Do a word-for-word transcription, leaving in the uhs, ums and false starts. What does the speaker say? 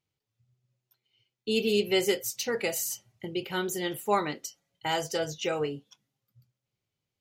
Edie visits Turkis and becomes an informant, as does Joey.